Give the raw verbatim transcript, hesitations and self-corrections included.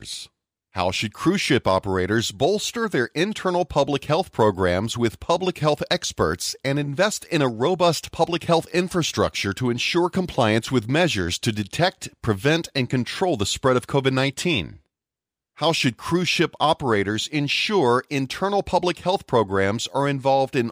How should cruise ship operators bolster their internal public health programs with public health experts and invest in a robust public health infrastructure to ensure compliance with measures to detect, prevent, and control the spread of COVID nineteen? How should cruise ship operators ensure internal public health programs are involved in